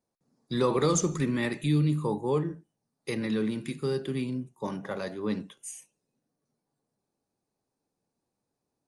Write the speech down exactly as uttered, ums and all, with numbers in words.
Logró su primer y único gol en el Olímpico de Turín contra la Juventus.